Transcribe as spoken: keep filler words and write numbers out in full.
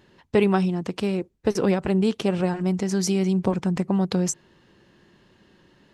Pero imagínate que pues hoy aprendí que realmente eso sí es importante como todo esto